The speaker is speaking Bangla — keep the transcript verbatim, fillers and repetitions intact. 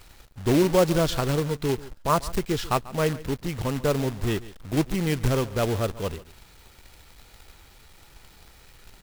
দৌড়বাজরা সাধারণত পাঁচ থেকে সাত মাইল প্রতি ঘন্টার মধ্যে গতি নির্ধারক ব্যবহার করে।